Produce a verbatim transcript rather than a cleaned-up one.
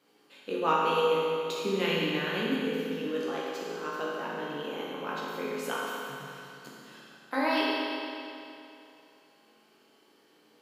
a whopping two ninety-nine if you would like to cough up that money and watch it for yourself. All right.